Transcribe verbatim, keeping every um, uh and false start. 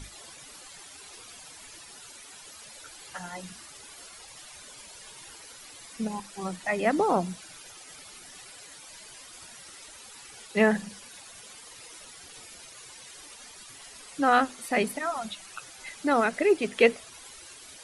Ai, nossa, aí é bom. É. Nossa, isso é ótimo. Não, eu acredito que